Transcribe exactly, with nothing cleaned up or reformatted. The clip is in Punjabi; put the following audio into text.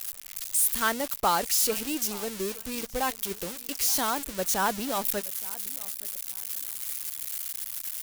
ਸਥਾਨਕ ਪਾਰਕ ਸ਼ਹਿਰੀ ਜੀਵਨ ਦੇ ਭੀੜ ਭੜਾਕੇ ਤੋਂ ਇੱਕ ਸ਼ਾਂਤ ਬਚਾਅ ਦੀ ਔਫਰ